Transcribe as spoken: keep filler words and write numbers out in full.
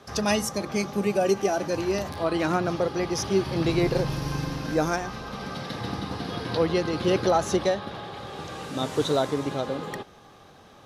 Customise करके पूरी गाड़ी तैयार करी है और यहाँ नंबर प्लेट इसकी इंडिकेटर यहाँ है और ये देखिए क्लासिक है, मैं आपको चला के भी दिखाता हूँ।